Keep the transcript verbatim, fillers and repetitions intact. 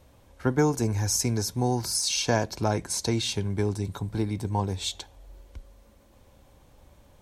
Rebuilding has seen the small shed-like station building completely demolished.